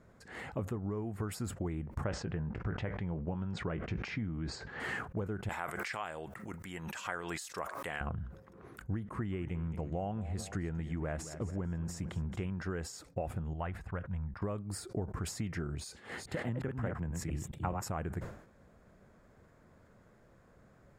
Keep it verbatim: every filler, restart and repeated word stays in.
of the Roe versus Wade precedent protecting a woman's right to choose whether to have a child would be entirely struck down, recreating the long history in the U S of women seeking dangerous, often life-threatening drugs or procedures to end a pregnancy outside of the